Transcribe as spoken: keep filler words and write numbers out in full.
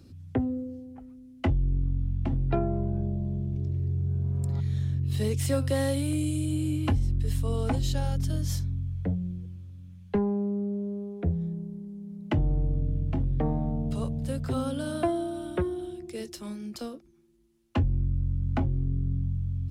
Fix your gaze before the shutters. Pop the collar, get on top.